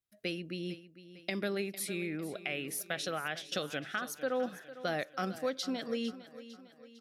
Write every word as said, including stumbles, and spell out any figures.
baby Amberly to a specialized children's hospital, but unfortunately,